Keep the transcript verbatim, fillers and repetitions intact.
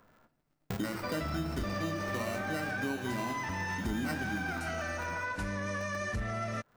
La statue se trouve sur la place d'Orient de Madrid.